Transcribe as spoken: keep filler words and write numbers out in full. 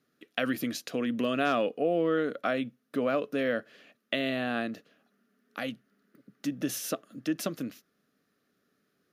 everything's totally blown out. Or I go out there and I did this, did something